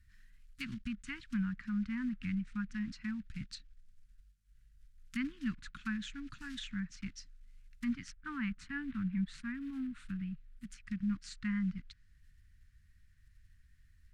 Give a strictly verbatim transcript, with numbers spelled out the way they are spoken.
It will be dead when I come down again if I don't help it." Then he looked closer and closer at it, and its eye turned on him so mournfully that he could not stand it.